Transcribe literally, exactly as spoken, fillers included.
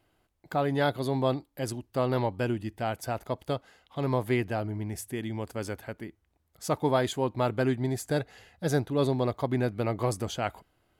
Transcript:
Kalinyák azonban ezúttal nem a belügyi tálcát kapta, hanem a védelmi minisztériumot vezetheti. Szaková is volt már belügyminiszter, ezentúl azonban a kabinetben a gazdaság